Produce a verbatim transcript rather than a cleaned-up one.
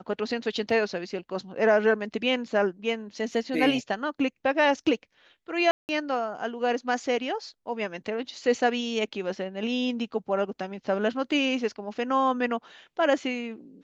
cuatrocientos ochenta y dos había sido el Cosmos. Era realmente bien, sal- bien Sí, sensacionalista, ¿no? Clic, pagas, clic. Pero ya yendo a, a lugares más serios, obviamente, ¿no? Se sabía que iba a ser en el Índico, por algo también estaban las noticias como fenómeno, para así